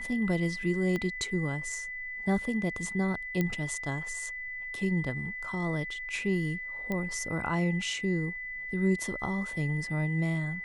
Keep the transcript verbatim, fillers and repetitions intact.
Nothing but is related to us, nothing that does not interest us. Kingdom, college, tree, horse, or iron shoe, the roots of all things are in man.